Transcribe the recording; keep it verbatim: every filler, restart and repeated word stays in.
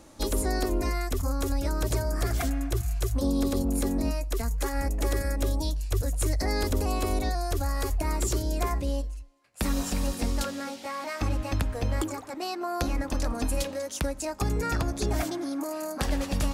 聞こえちゃうこんな大きな耳もまとめて